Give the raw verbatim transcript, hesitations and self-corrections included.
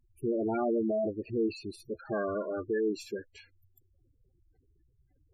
to allow the modifications to occur are very strict.